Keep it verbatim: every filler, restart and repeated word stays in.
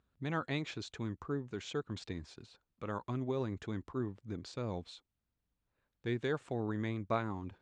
Men are anxious to improve their circumstances, but are unwilling to improve themselves. They therefore remain bound